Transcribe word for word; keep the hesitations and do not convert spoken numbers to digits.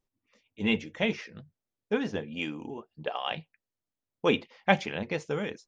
In education, there is no you and I. Wait, actually, I guess there is.